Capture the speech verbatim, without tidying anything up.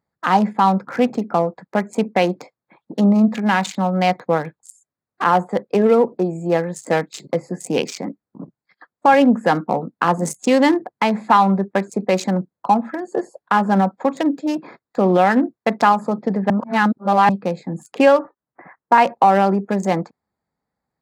I found critical to participate in international networks as the Euro-Asia Research Association. For example, as a student, I found the participation in conferences as an opportunity to learn, but also to develop communication skills by orally presenting